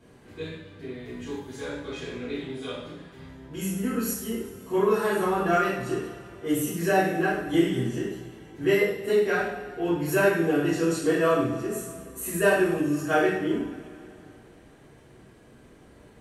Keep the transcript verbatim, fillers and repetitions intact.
ve e, çok güzel başarılara imza attık. Biz biliyoruz ki korona her zaman devam edecek. Eski güzel günler geri gelecek ve tekrar o güzel günlerde çalışmaya devam edeceğiz. Sizler de umudunuzu kaybetmeyin.